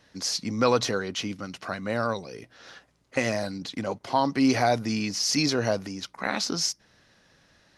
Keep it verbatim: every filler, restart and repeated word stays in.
military achievement primarily. And, you know, Pompey had these, Caesar had these, Crassus